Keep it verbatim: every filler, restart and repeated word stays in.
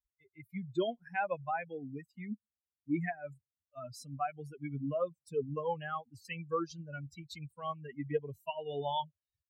if you don't have a Bible with you, we have uh, some Bibles that we would love to loan out, the same version that I'm teaching from, that you'd be able to follow along.